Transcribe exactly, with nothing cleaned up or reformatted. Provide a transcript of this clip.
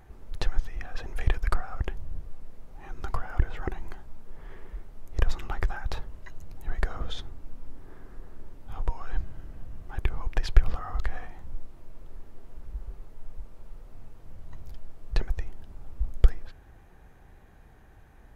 Timothy has invaded the crowd, and the crowd is running. He doesn't like that. Here he goes. Oh boy, I do hope these people are okay. Timothy, please.